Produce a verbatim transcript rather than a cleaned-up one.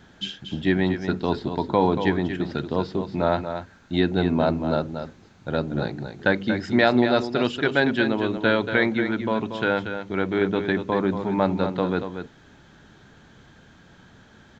dziewięćset osób, około dziewięćset osób na jeden mandat radnego. Takich zmian u nas troszkę będzie, no bo te okręgi wyborcze, które były do tej pory dwumandatowe,